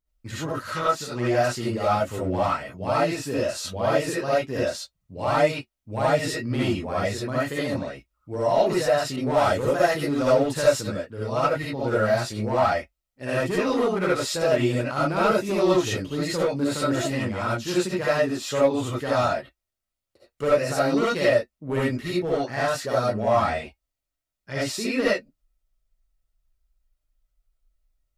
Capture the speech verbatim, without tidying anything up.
If we're constantly asking God for why, why is this? Why is it like this? Why, why is it me? Why is it my family? We're always asking why. Go back into the Old Testament. There are a lot of people that are asking why. And I did a little bit of a study, and I'm not a theologian. Please don't misunderstand me. I'm just a guy that struggles with God. But as I look at when people ask God why, I see that